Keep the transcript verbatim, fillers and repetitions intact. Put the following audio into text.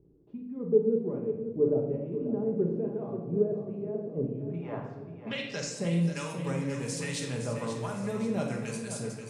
Keep your business running with up to eighty-nine percent off U S P S and U P S. Make the same no-brainer decision as over one million other businesses.